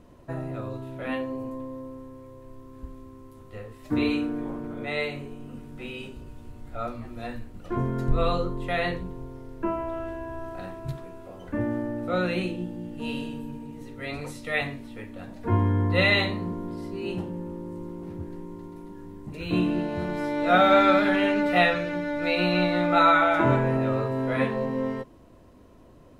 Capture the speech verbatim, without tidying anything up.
My old friend, defeat may be a mental trend, and hopefully brings strength, redundancy. Please don't tempt me, my old friend.